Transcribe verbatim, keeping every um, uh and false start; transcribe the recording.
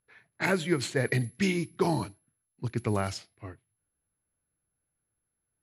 as you have said, and be gone. Look at the last part.